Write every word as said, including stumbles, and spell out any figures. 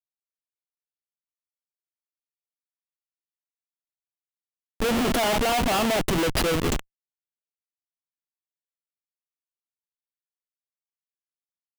Fotoğraflar falan da hatırlatıyoruz.